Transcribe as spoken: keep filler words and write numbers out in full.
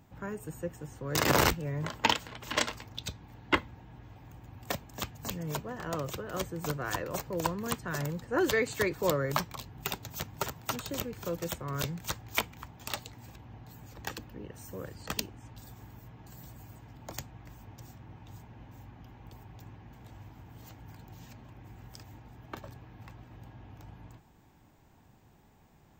Probably it's the Six of Swords right here. All right, what else? What else is the vibe? I'll pull one more time because that was very straightforward. What should we focus on? Three of Swords, jeez.